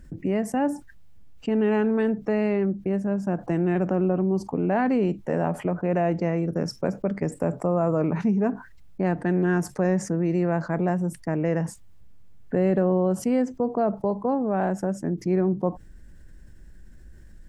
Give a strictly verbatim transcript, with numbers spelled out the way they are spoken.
Empiezas, generalmente empiezas a tener dolor muscular y te da flojera ya ir después porque estás todo adolorido y apenas puedes subir y bajar las escaleras. Pero sí es poco a poco, vas a sentir un poco